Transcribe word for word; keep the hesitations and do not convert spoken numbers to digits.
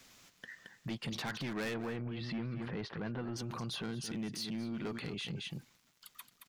The Kentucky Railway Museum faced vandalism concerns in its new location.